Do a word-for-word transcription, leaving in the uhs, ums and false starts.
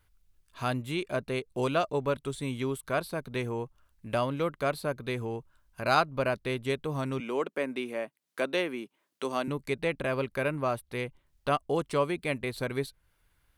ਹਾਂਜੀ ਅਤੇ ਓਲਾ ਉਬਰ ਤੁਸੀਂ ਯੂਜ਼ ਕਰ ਸਕਦੇ ਹੋ ਡਾਊਨਲੋਡ ਕਰ ਸਕਦੇ ਹੋ ਰਾਤ ਬਰਾਤੇ ਜੇ ਤੁਹਾਨੂੰ ਲੋੜ ਪੈਂਦੀ ਹੈ ਕਦੇ ਵੀ ਤੁਹਾਨੂੰ ਕਿਤੇ ਟਰੈਵਲ ਕਰਨ ਵਾਸਤੇ ਤਾਂ ਉਹ ਚੌਵੀ ਘੰਟੇ ਸਰਵਿਸ